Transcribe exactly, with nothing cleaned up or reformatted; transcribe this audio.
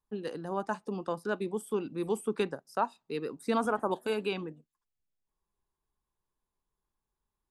ال اللي هو تحت المتوسطة بيبصوا ل بيبصوا كده صح؟ بيبقى في نظرة طبقية جامد.